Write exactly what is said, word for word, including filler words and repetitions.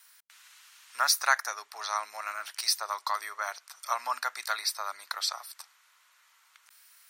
No es tracta d'oposar el món anarquista del codi obert al món capitalista de Microsoft.